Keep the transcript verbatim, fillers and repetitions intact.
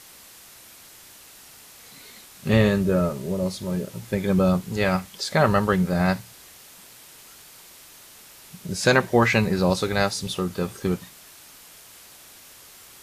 And uh, what else am I thinking about? Yeah, just kind of remembering that. The center portion is also going to have some sort of depth to it.